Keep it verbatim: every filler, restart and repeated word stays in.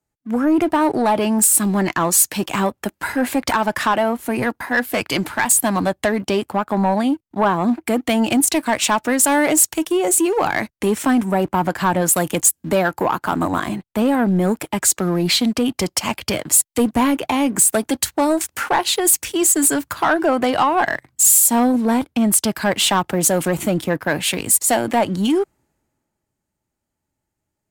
Worried about letting someone else pick out the perfect avocado for your perfect impress them on the third date guacamole? Well, good thing Instacart shoppers are as picky as you are. They find ripe avocados like it's their guac on the line. They are milk expiration date detectives. They bag eggs like the twelve precious pieces of cargo they are. So let Instacart shoppers overthink your groceries so that you